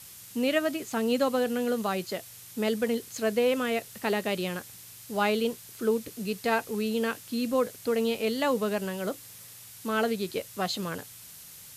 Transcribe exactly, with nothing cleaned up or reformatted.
നിരവധി സംഗീതോപകരണങ്ങളും വായിച്ച് മെൽബണിൽ ശ്രദ്ധേയമായ കലാകാരിയാണ്. വയലിൻ, ഫ്ലൂട്ട്, ഗിറ്റാർ, വീണ, കീബോർഡ് തുടങ്ങിയ എല്ലാ ഉപകരണങ്ങളും മാളവികയ്ക്ക് വശമാണ്.